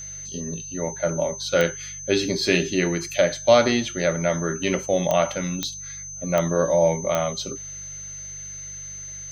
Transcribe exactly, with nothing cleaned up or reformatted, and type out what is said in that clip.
in your catalog. So as you can see here with Cax Pilates, we have a number of uniform items, a number of um, sort of